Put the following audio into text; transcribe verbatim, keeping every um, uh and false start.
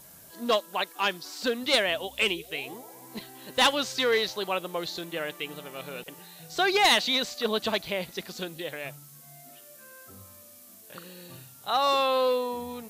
Not like I'm tsundere or anything. That was seriously one of the most tsundere things I've ever heard. So yeah, she is still a gigantic tsundere. Oh